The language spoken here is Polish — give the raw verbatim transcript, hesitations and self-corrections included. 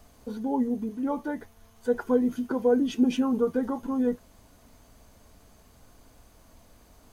rozwoju bibliotek zakwalifikowaliśmy się do tego projektu